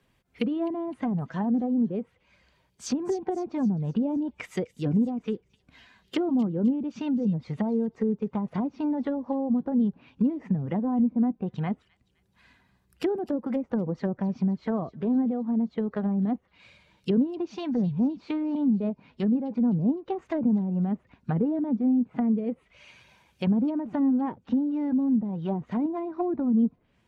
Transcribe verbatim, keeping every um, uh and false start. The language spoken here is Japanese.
フリーアナウンサーの川村由美です。新聞とラジオのメディアミックス読みラジ。今日も読売新聞の取材を通じた最新の情報をもとにニュースの裏側に迫っていきます。今日のトークゲストをご紹介しましょう。電話でお話を伺います。読売新聞編集委員で読売ラジのメインキャスターでもあります丸山純一さんです。え丸山さんは金融問題や災害報道に